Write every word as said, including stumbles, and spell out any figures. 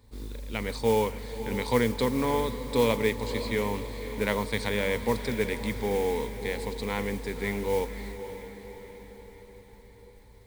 la mejor, el mejor entorno, toda la predisposición de la Concejalía de Deportes, del equipo que afortunadamente tengo